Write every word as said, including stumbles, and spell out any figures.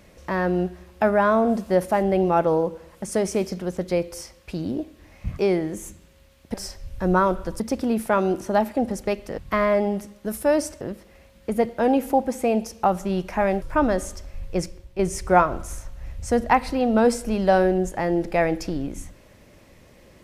um, around the funding model associated with the Jet P is amount that's particularly from South African perspective. And the first is that only four percent of the current promised is, is grants. So it's actually mostly loans and guarantees.